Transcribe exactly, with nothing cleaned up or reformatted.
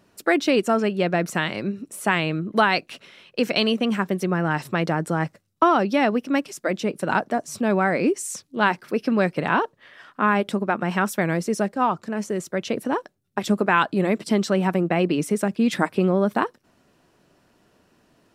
Spreadsheets. I was like, yeah, babe, same, same. Like if anything happens in my life, my dad's like, oh, yeah, we can make a spreadsheet for that. That's no worries. Like we can work it out. I talk about my house renos. He's like, oh, can I see the spreadsheet for that? I talk about, you know, potentially having babies. He's like, are you tracking all of that?